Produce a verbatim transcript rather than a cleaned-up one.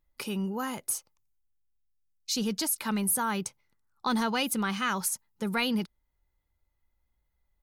soaking wet. She had just come inside. On her way to my house, the rain had